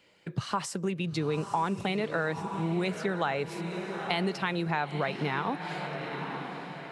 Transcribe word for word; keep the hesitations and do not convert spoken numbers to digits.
could possibly be doing on planet Earth with your life and the time you have right now.